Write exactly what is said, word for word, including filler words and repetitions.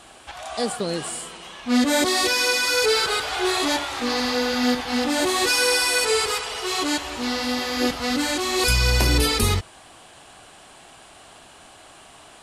Esto es